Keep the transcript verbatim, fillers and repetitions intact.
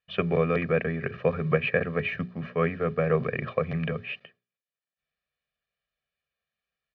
بالایی برای رفاه بشر و شکوفایی و برابری خواهیم داشت.